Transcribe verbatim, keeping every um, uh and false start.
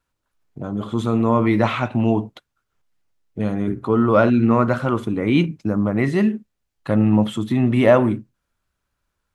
يعني خصوصا ان هو بيضحك موت. يعني كله قال ان هو دخله في العيد لما نزل، كان مبسوطين بيه قوي.